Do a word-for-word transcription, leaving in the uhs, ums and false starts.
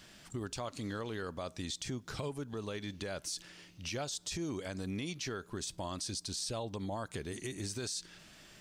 We were talking earlier about these two COVID-related deaths, just two, and the knee-jerk response is to sell the market. Is this